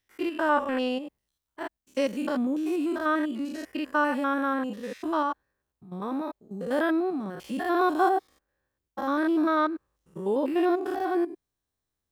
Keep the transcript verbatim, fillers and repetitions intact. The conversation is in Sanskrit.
अत्यधिकमूल्ययुतानि द्विचक्रिकायानानि दृष्ट्वा मम उदरं मथितमभवत्। तानि मां रोगिणं कृतवन्तः।